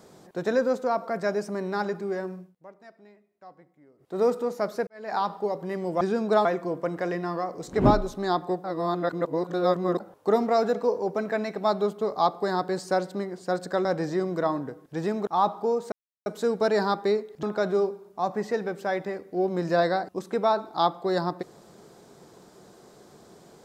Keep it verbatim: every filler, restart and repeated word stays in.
तो चलिए दोस्तों, आपका ज़्यादा समय ना लेते हुए हम बढ़ते हैं अपने टॉपिक की ओर। तो दोस्तों, सबसे पहले आपको अपने मोबाइल रिज्यूम फाइल को ओपन कर लेना होगा। उसके बाद उसमें आपको क्रोम ब्राउजर को ओपन करने के बाद दोस्तों आपको यहाँ पे सर्च में सर्च करना रिज्यूम ग्राउंड। रिज्यूम आपको सबसे ऊपर यहाँ पे उनका जो ऑफिशियल वेबसाइट है वो मिल जाएगा। उसके बाद आपको यहाँ पे